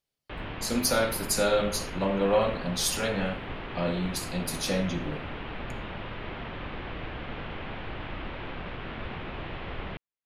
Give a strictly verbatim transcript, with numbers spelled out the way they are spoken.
Sometimes the terms longeron and stringer are used interchangeably.